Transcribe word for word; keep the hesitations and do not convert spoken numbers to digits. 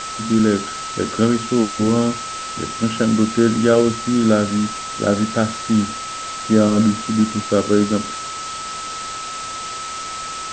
de les, les grands restaurants, les grandes chaînes d'hôtels. Il y a aussi la vie, la vie passive qui est en dessous de tout ça. Par exemple,